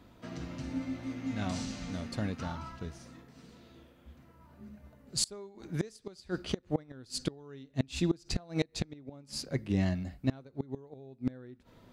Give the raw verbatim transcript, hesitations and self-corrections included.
No, no, turn it down, please. So this was her Kipwinger story, and she was telling it to me once again, now that we were old married